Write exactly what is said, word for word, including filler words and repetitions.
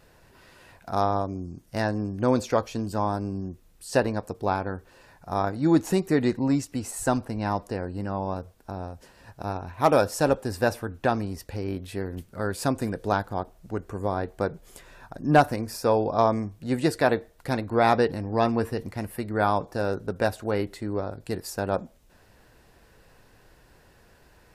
um, and no instructions on setting up the bladder. Uh, you would think there'd at least be something out there, you know, uh, uh, uh, how to set up this vest for dummies page, or, or something that Blackhawk would provide, but nothing. So um, you've just got to kind of grab it and run with it and kind of figure out uh, the best way to uh, get it set up.